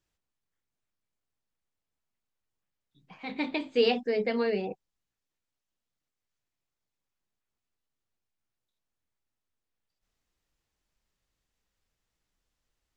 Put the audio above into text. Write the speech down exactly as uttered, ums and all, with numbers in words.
Sí, estuviste muy bien.